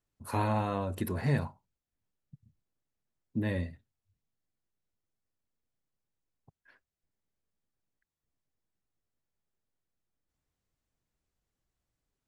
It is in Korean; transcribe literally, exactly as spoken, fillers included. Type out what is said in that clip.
가기도 해요. 네.